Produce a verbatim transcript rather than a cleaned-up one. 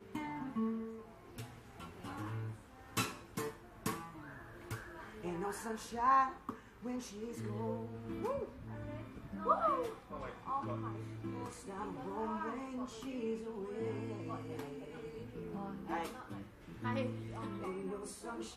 Ain't no sunshine when she's gone. Woo! Woo! It's not warm when she's away. Ain't no sunshine.